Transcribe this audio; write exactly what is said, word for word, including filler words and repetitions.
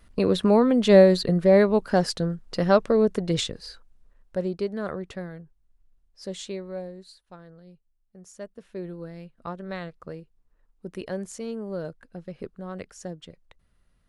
It was Mormon Joe's invariable custom to help her with the dishes, but he did not return. So she arose, finally, and set the food away, automatically, with the unseeing look of a hypnotic subject.